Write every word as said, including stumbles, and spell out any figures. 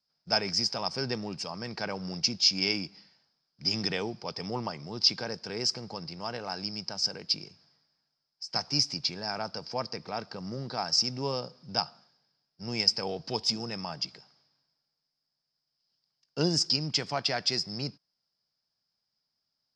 Dar există la fel de mulți oameni care au muncit și ei din greu, poate mult mai mult, și care trăiesc în continuare la limita sărăciei. Statisticile arată foarte clar că munca asiduă, da, nu este o poțiune magică. În schimb, ce face acest mit